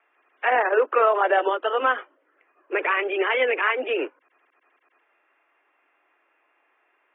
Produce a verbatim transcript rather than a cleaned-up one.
Eh, lu kalau nggak ada motor mah, naik anjing aja, naik anjing.